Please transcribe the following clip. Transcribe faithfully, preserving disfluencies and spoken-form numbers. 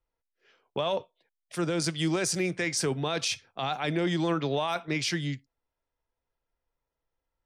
Well, for those of you listening, thanks so much. Uh, I know you learned a lot. Make sure you